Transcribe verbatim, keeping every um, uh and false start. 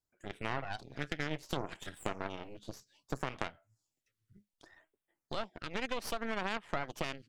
If not, I, I think I would still watch it for uh, it's just it's a fun time. Well, I'm gonna go seven and a half for out of ten.